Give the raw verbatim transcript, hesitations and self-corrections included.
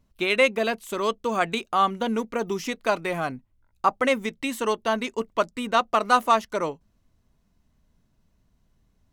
ਕਿਹੜੇ ਗਲਤ ਸਰੋਤ ਤੁਹਾਡੀ ਆਮਦਨ ਨੂੰ ਪ੍ਰਦੂਸ਼ਿਤ ਕਰਦੇ ਹਨ? ਆਪਣੇ ਵਿੱਤੀ ਸਰੋਤਾਂ ਦੀ ਉਤਪਤੀ ਦਾ ਪਰਦਾਫਾਸ਼ ਕਰੋ।